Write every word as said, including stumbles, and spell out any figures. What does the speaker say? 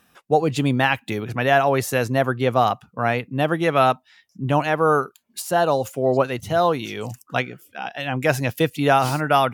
what would Jimmy Mack do? Because my dad always says, never give up, right? Never give up. Don't ever settle for what they tell you. Like, if, and I'm guessing a fifty dollars, one hundred dollars